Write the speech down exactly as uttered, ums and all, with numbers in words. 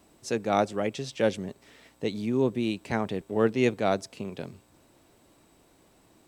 So God's righteous judgment, that you will be counted worthy of God's kingdom.